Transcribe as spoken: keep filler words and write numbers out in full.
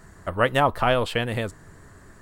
right now Kyle Shanahan's